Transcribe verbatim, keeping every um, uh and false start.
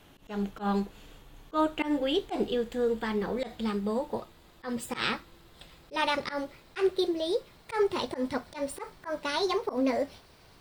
chồng con. Cô trân quý tình yêu thương và nỗ lực làm bố của ông xã. Là đàn ông, anh Kim Lý không thể thuần thục chăm sóc con cái giống phụ nữ.